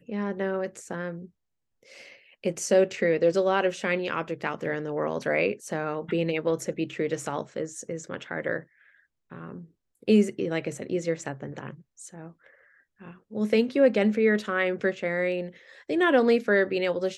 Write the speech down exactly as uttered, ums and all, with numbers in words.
Yeah, no, it's um it's so true. There's a lot of shiny object out there in the world, right? So being able to be true to self is is much harder. Um, easy, like I said, easier said than done. So, uh, well, thank you again for your time, for sharing. I think not only for being able to